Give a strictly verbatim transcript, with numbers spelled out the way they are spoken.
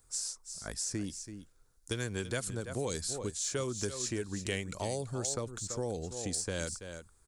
I see. Then in a definite voice, which showed that she had regained all her self-control, she said,